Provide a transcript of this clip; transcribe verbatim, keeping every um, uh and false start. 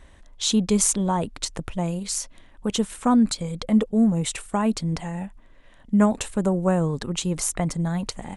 She disliked the place, which affronted and almost frightened her. Not for the world would she have spent a night there.